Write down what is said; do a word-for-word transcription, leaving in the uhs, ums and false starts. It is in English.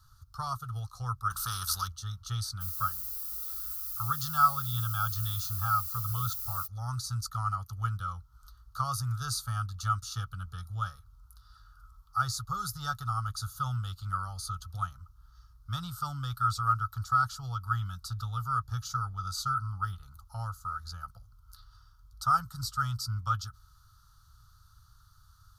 profitable corporate faves like J- Jason and Freddy. Originality and imagination have, for the most part, long since gone out the window, causing this fan to jump ship in a big way. I suppose the economics of filmmaking are also to blame. Many filmmakers are under contractual agreement to deliver a picture with a certain rating, R for example. Time constraints and budget